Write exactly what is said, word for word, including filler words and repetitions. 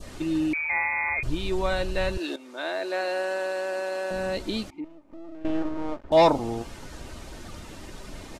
ولا الملائكة مقربون